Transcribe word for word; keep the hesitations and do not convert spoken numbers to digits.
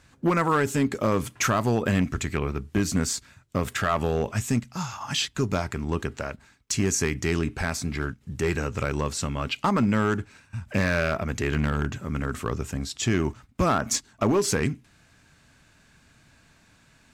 Whenever I think of travel, and in particular the business of travel, I think, oh, I should go back and look at that T S A daily passenger data that I love so much. I'm a nerd. Uh, I'm a data nerd. I'm a nerd for other things too. But I will say,